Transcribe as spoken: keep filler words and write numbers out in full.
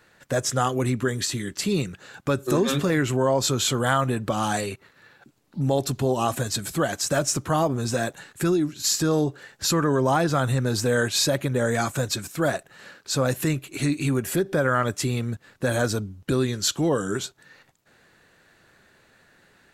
That's not what he brings to your team. But those mm-hmm. players were also surrounded by multiple offensive threats. That's the problem, is that Philly still sort of relies on him as their secondary offensive threat. So I think he, he would fit better on a team that has a billion scorers.